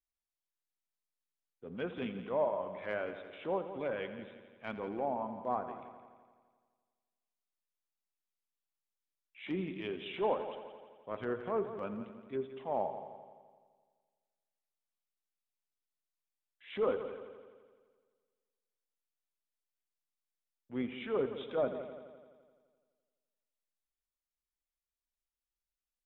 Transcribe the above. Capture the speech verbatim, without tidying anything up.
The missing dog has short legs and a long body. She is short, but her husband is tall. Should. We should study.